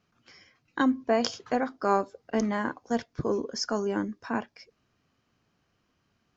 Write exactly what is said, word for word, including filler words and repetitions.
Ambell yr ogof yna Lerpwl ysgolion, parc.